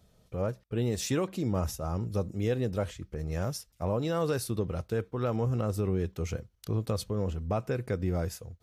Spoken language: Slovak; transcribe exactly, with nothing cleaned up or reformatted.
priniesť širokým masám za mierne drahší peniaz, ale oni naozaj sú dobrá. To je podľa môjho názoru je to, že to som tam spomenul, že baterka deviceov.